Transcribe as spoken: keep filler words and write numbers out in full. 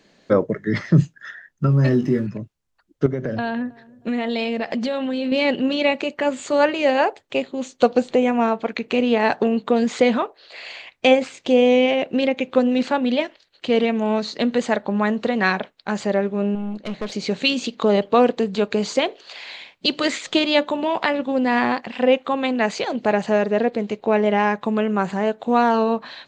Pero porque no me da el tiempo. ¿Tú qué tal? Ah, me alegra. Yo muy bien. Mira qué casualidad que justo pues te llamaba porque quería un consejo. Es que, mira que con mi familia queremos empezar como a entrenar, a hacer algún ejercicio físico, deportes, yo qué sé. Y pues quería como alguna recomendación para saber de repente cuál era como el más adecuado,